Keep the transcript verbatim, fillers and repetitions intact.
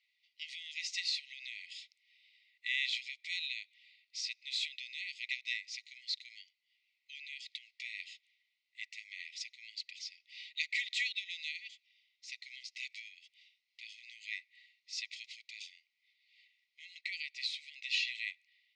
Ils vont rester sur l'honneur. Et je rappelle cette notion d'honneur. Regardez, ça commence comment? Honore ton père et ta mère, ça commence par ça. La culture de l'honneur, ça commence d'abord par honorer ses propres parents. Mon cœur a été souvent déchiré